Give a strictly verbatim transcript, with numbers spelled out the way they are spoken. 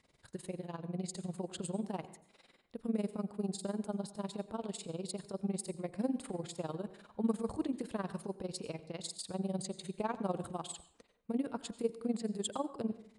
de federale minister van Volksgezondheid. De premier van Queensland, Anastasia Palaszczuk, zegt dat minister Greg Hunt voorstelde om een vergoeding te vragen voor P C R-tests wanneer een certificaat nodig was. Maar nu accepteert Queensland dus ook een